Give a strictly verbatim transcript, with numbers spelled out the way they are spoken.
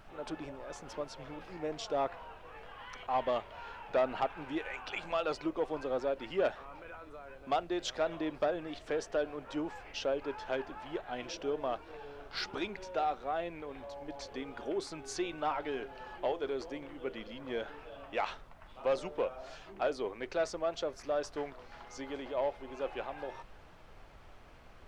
natürlich in den ersten zwanzig Minuten immens stark, aber dann hatten wir endlich mal das Glück auf unserer Seite. Hier, Mandic kann den Ball nicht festhalten und Diouf schaltet halt wie ein Stürmer, springt da rein und mit dem großen Zehennagel haut er das Ding über die Linie. Ja, war super. Also eine klasse Mannschaftsleistung, sicherlich auch, wie gesagt, wir haben noch